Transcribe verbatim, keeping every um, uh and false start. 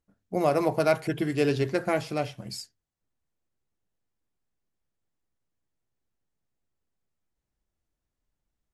Umarım o kadar kötü bir gelecekle karşılaşmayız.